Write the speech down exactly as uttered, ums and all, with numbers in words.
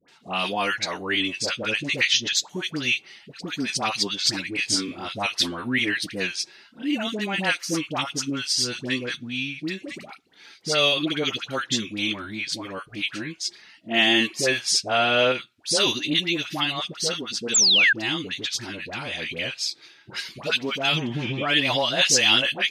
uh, water tower rating and stuff, but I think I should just quickly, as quickly as possible, just kind of get some uh, thoughts from our readers because, you know, they might have some thoughts on this uh, thing that we didn't think about. So I'm going to go to the Cartoon Gamer. He's one of our patrons, and says, uh, so the ending of the final episode was a bit of a letdown. They just kind of die, I guess. But without writing a whole essay on it, I